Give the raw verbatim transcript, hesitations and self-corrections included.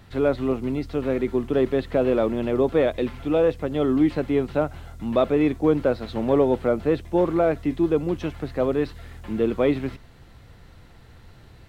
Los ministros de Agricultura y Pesca de la Unión Europea. El titular español Luis Atienza va a pedir cuentas a su homólogo francés por la actitud de muchos pescadores del país vecino.